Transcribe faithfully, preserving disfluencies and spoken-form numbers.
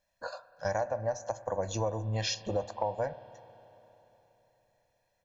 Rada Miasta wprowadziła również dodatkowe